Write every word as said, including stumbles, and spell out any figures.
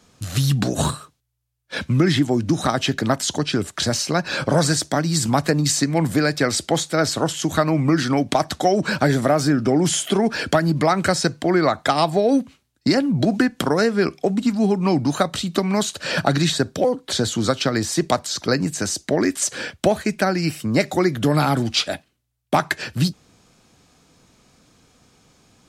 Výbuch. Mlživoj Ducháček nadskočil v křesle, rozespalý, zmatený Simon vyletěl z postele s rozsuchanou mlžnou patkou, až vrazil do lustru, paní Blanka se polila kávou, jen Buby projevil obdivuhodnou duchapřítomnost a když se po otřesu začaly sypat sklenice z polic, pochytal jich několik do náruče. Pak ví...